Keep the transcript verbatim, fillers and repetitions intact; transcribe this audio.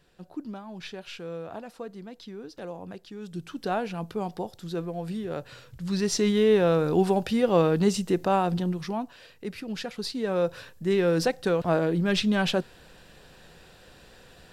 Un coup de main, on cherche à la fois des maquilleuses, alors maquilleuses de tout âge, hein, peu importe, vous avez envie euh, de vous essayer euh, au vampire, euh, n'hésitez pas à venir nous rejoindre. Et puis on cherche aussi euh, des euh, acteurs. Euh, imaginez un château.